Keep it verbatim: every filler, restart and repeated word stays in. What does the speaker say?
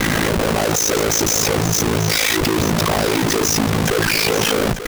der bereits der Resistenzen gegen drei der sieben Wirkstoffe